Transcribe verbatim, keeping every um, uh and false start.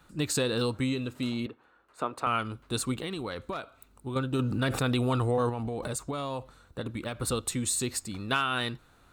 Nick said it'll be in the feed sometime this week anyway. But we're going to do nineteen ninety-one Royal Rumble as well. That'll be episode two sixty-nine.